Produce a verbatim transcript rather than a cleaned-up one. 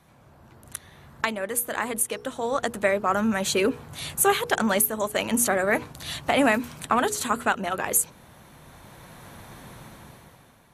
I noticed that I had skipped a hole at the very bottom of my shoe, so I had to unlace the whole thing and start over. But anyway, I wanted to talk about male guys.